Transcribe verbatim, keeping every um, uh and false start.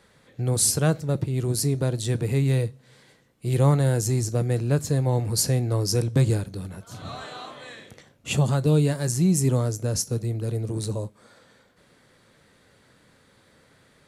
نصرت و پیروزی بر جبهه ایران عزیز و ملت امام حسین نازل بگرداند. شهدای عزیزی را از دست دادیم در این روزها.